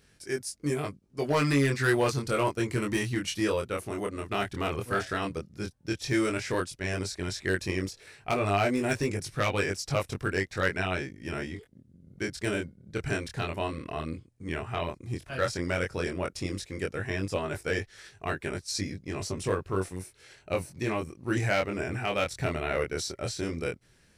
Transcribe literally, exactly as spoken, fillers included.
it's, you know, the one knee injury wasn't, I don't think, going to be a huge deal. It definitely wouldn't have knocked him out of the first right. round, but the the two in a short span is going to scare teams. I don't know. I mean, I think it's probably, it's tough to predict right now. You know, you, it's going to depend kind of on, on, you know, how he's progressing medically and what teams can get their hands on if they aren't going to see, you know, some sort of proof of, of you know, rehab and, and how that's coming. I would just assume that